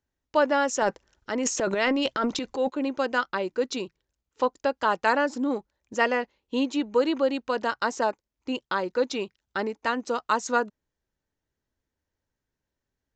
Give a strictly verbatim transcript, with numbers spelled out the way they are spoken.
पदां आसात आनी सगळ्यांनी आमचीं कोंकणी पदां आयकचीं फकत कांतारांच न्हू जाल्यार हीं जीं बरीं बरीं पदां आसात तीं आयकचीं आनी तांचो आस्वाद